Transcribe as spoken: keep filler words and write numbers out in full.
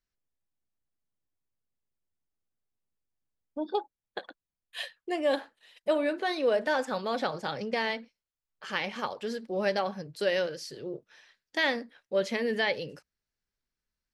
那个，哎，我原本以为大肠包小肠应该还好，就是不会到很罪恶的食物，但我前阵子在饮